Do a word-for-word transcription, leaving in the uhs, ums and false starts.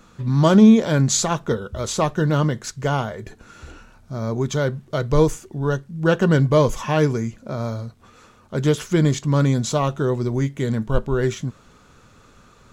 Money and Soccer, a Soccernomics Guide, uh, which I, I both rec- recommend both highly. Uh, I just finished Money and Soccer over the weekend in preparation.